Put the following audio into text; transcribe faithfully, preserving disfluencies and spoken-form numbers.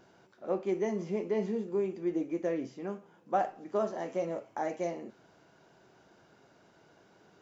Okay, then then who's going to be the guitarist, you know? But because I can I can